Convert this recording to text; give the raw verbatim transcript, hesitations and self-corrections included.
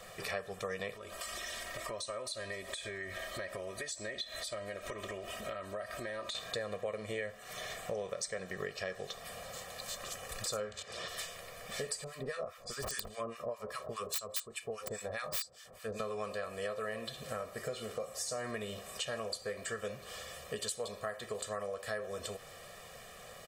the cable very neatly. Of course, I also need to make all of this neat, so I'm going to put a little um, rack mount down the bottom here. All of that's going to be recabled. So it's coming together. So this is one of a couple of sub switchboards in the house. There's another one down the other end. Uh, because we've got so many channels being driven, it just wasn't practical to run all the cable into